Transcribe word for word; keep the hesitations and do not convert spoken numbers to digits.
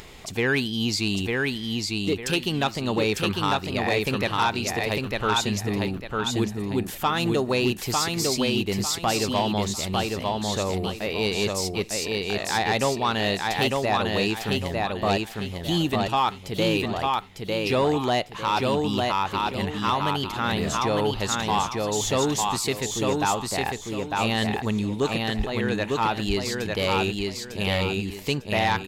It's very easy. It's very easy. Very taking nothing easy. away from taking Javi. Nothing away I think from that Javi's the type, I think that Javi's the type of person would, who would find would, a way to find a way in spite of almost in spite of almost so anything. It's it's it's. I don't want to take that away from him. That away from him. He even talked today. He even talked today. Joe let Javi be Javi, and how many times Joe has talked so specifically about that. And when you look at the player that Javi is today, and you think back